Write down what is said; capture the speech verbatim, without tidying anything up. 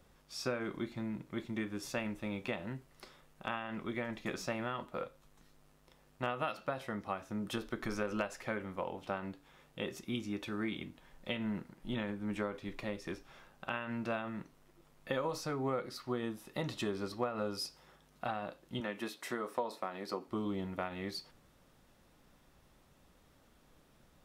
So we can we can do the same thing again, and we're going to get the same output. Now that's better in Python just because there's less code involved and it's easier to read in, you know, the majority of cases. And um, it also works with integers as well as uh, you know, just true or false values or Boolean values.